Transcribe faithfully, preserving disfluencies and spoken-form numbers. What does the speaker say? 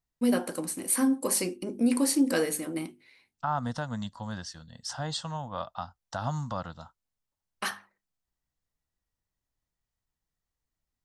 目だったかもしれない。さんこし、にこ進化ですよね。ああ、メタングにこめですよね。最初の方が、あ、ダンバルだ。あ、